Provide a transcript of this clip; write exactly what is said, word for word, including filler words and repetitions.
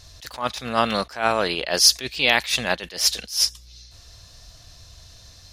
to quantum non-locality as spooky action at a distance.